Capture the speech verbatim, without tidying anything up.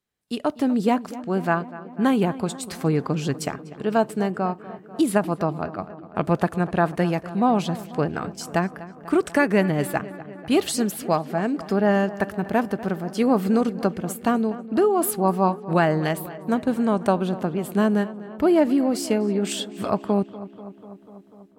i o tym, jak wpływa na jakość Twojego życia prywatnego i zawodowego, albo tak naprawdę jak może wpłynąć, tak? Krótka geneza. Pierwszym słowem, które tak naprawdę prowadziło w nurt dobrostanu, było słowo wellness. Na pewno dobrze Tobie znane. Pojawiło się już w około